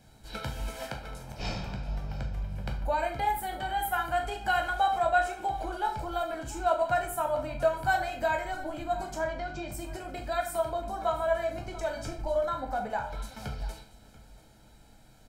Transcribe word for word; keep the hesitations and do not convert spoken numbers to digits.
Quarantine centre में सांघातिक कारनामा प्रवासी को खुल्लम खुल्ला मिलुछि अबकारी सामग्री टंका नहीं गाड़ी रे बुलिबा को छाड़ी देउछि सिक्यूरिटी गार्ड संबलपुर बामरा रे एमिति चलिछि कोरोना मुकाबिला।